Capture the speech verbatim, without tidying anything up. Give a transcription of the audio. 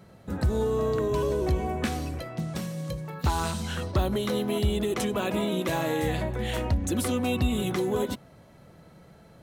Ah, Bami, me, the Tumadina, Tim Sumidi,